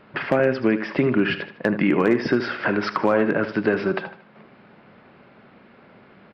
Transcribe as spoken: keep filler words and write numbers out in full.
The fires were extinguished, and the oasis fell as quiet as the desert.